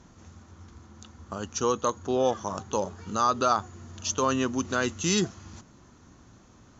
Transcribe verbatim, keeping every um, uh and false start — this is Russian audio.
А чё так плохо то? Надо что-нибудь найти.